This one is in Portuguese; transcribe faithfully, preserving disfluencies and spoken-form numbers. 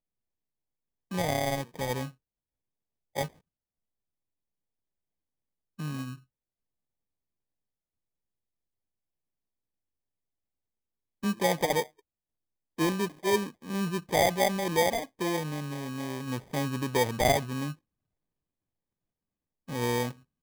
É, cara. É. Hum. Então, cara, ele foi indicado a melhor ator, né, no, no, no Sonho de Liberdade, né? É.